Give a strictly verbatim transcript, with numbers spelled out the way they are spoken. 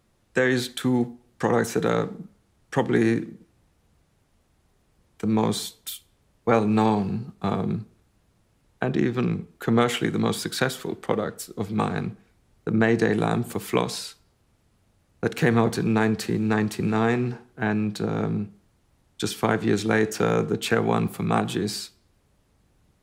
There is two products that are probably the most well-known um, and even commercially the most successful products of mine. The Mayday lamp for floss that came out in nineteen ninety-nine, and um, just five years later, the Chair One for Magis.